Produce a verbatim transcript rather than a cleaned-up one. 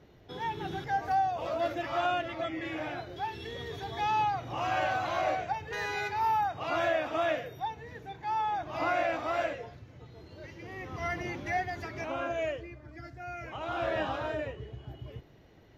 सरकार निकम्मी है, सरकार हाय हाय हाय हाय सरकार हाय हाय बिजली पानी दे न सके हाय हाय